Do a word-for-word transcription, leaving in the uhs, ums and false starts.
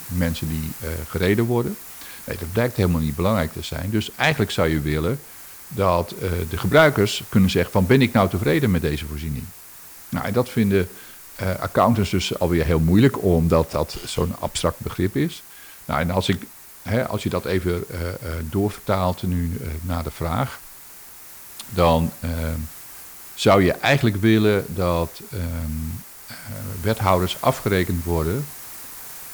mensen die uh, gereden worden. Nee, dat blijkt helemaal niet belangrijk te zijn. Dus eigenlijk zou je willen dat uh, de gebruikers kunnen zeggen van ben ik nou tevreden met deze voorziening? Nou, en dat vinden uh, accountants dus alweer heel moeilijk, omdat dat zo'n abstract begrip is. Nou, en als, ik, hè, als je dat even uh, uh, doorvertaalt nu uh, naar de vraag, dan uh, zou je eigenlijk willen dat um, uh, wethouders afgerekend worden